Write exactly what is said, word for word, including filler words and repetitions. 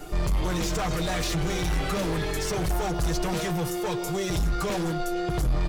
When it start, relax, where you going? So focused, don't give a fuck where you going.